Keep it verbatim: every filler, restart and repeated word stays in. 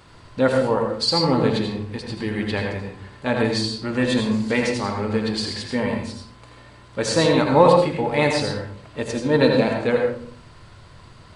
Therefore, some religion is to be rejected, that is, religion based on religious experience. By saying that most people answer, it's admitted that there